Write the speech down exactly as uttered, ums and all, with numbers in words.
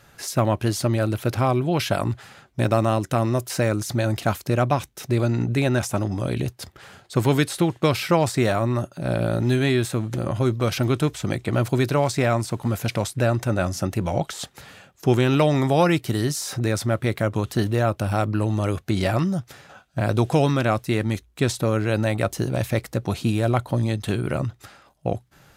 samma pris som gällde för ett halvår sedan, medan allt annat säljs med en kraftig rabatt. Det är, en, det är nästan omöjligt. Så får vi ett stort börsras igen, eh, nu är ju så, har ju börsen gått upp så mycket, men får vi ett ras igen så kommer förstås den tendensen tillbaks. Får vi en långvarig kris, det som jag pekar på tidigare, att det här blommar upp igen, eh, då kommer det att ge mycket större negativa effekter på hela konjunkturen. Och